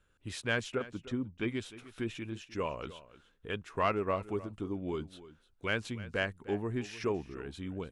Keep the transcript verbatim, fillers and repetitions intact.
He snatched up the two biggest fish in his jaws and trotted off with them to the woods, glancing back over his shoulder as he went.